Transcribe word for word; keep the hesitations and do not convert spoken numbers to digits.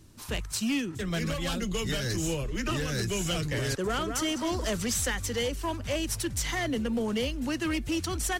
affect you. We don't want to go yes. back to war. We don't yes. want to go back okay. to war. The Round Table every Saturday from eight to ten in the morning with a repeat on Sunday